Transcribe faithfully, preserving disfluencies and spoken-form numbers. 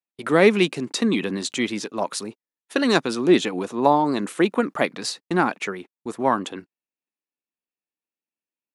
He gravely continued in his duties at Loxley, filling up his leisure with long and frequent practice in archery with Warrenton.